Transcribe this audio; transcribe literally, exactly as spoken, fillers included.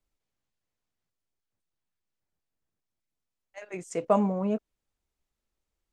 Delícia, pamonha.